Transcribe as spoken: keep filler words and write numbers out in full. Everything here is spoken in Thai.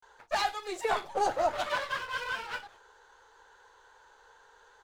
แฟนต้องมีเชือกผูก